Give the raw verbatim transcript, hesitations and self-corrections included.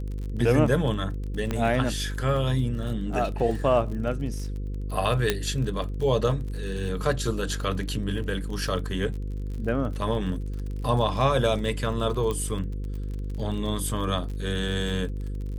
Bildin değil mi, değil mi ona? Beni Aynen. aşka inandır. Ha, kolpa bilmez miyiz? Abi şimdi bak bu adam e, kaç yılda çıkardı kim bilir belki bu şarkıyı. Değil mi? Tamam mı? Ama hala mekanlarda olsun. Ondan sonra e,